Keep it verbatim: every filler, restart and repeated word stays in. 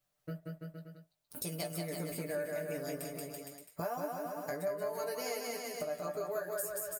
can get to your computer and be like, well, I don't know what it is, but I hope it works.